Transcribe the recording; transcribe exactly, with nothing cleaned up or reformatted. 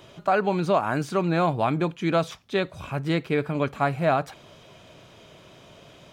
딸 보면서 안쓰럽네요. 완벽주의라 숙제, 과제 계획한 걸 다 해야